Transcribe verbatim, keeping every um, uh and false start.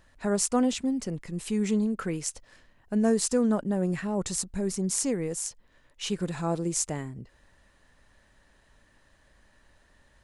Her astonishment and confusion increased, and though still not knowing how to suppose him serious, she could hardly stand.